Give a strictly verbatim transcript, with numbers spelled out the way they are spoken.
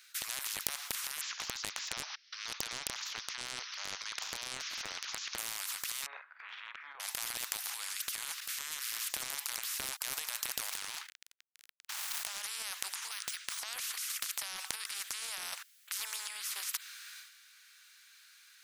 Là, j'ai pas plus creusé que ça, notamment parce que euh, mes proches, euh, principalement ma copine, j'ai pu en parler beaucoup avec eux, et justement comme ça, garder la tête hors de l'eau. Parler beaucoup à tes proches, c'est ce qui t'a un peu aidé à diminuer ce stress.